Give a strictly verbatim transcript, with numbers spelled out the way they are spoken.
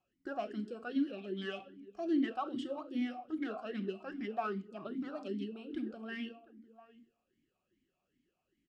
Cứ vậy còn chưa có dấu hiệu dừng lại. Thế nhưng đã có một số quốc gia bắt đầu khởi động biện pháp phản đòn nhằm ứng phó với những diễn biến trong tương lai.